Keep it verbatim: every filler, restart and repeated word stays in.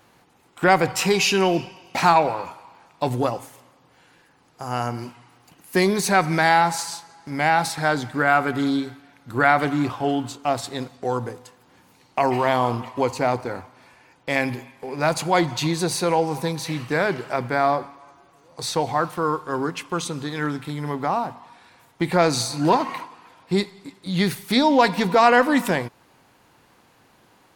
gravitational power of wealth. Um, things have mass, mass has gravity, gravity holds us in orbit around what's out there. And that's why Jesus said all the things he did about it's so hard for a rich person to enter the kingdom of God. Because look, he, you feel like you've got everything.